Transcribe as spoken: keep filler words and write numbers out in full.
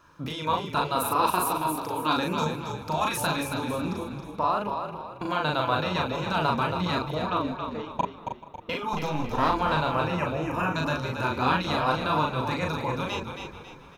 ಭೀಮಂ ತನ್ನ ಸಾಹಸ ತೋರಲೆಂದು ತೋರಿಸಲೆಂದು ಬಂದು ಬ್ರಾಹ್ಮಣನ ಮನೆಯ ಮುಂದಣ ಬಂಡಿಯ ಬ್ರಾಹ್ಮಣನ ಮನೆಯ ಮುಂಭಾಗದಲ್ಲಿದ್ದ ಗಾಡಿಯ ಅನ್ನವನ್ನು ತೆಗೆದುಕೊಂಡು